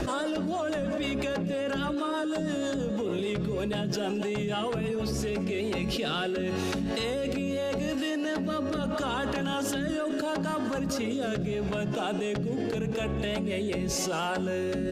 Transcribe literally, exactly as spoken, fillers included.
हाल बोले पी के तेरा माल बोली को ना जल्दी आवे उससे के ये ख्याल एक एक दिन बाबा काटना से औखा का बर्छी आगे बता दे कुकर कटेंगे ये साल।